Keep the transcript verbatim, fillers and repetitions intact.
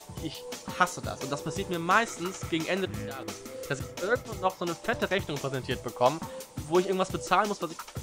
Ich hasse das. Und das passiert mir meistens gegen Ende des Jahres, dass ich irgendwann noch so eine fette Rechnung präsentiert bekomme, wo ich irgendwas bezahlen muss, was ich